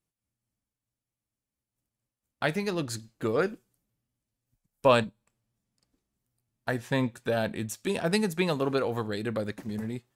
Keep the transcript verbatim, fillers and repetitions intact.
I think it looks good, but I think that it's being I think it's being a little bit overrated by the community.